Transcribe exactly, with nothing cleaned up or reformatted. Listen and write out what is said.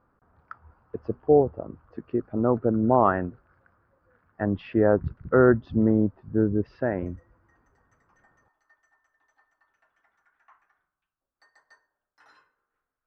It's important to keep an open mind, and she has urged me to do the same.